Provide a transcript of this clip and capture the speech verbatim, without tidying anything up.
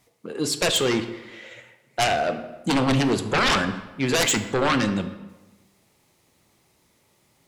especially, uh, you know, when he was born, he was actually born in the